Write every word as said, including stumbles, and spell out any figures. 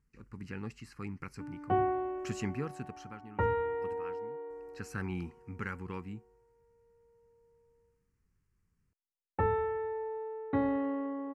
odpowiedzialności swoim pracownikom. Przedsiębiorcy to przeważnie ludzie odważni, czasami brawurowi.